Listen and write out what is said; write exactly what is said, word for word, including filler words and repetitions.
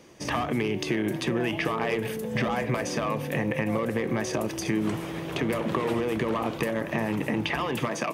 taught me to to really drive drive myself and and motivate myself to to go go really go out there and and challenge myself.